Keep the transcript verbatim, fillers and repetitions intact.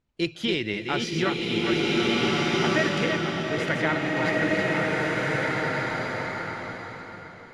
e chiede al signor King: ma perché questa carne costa così?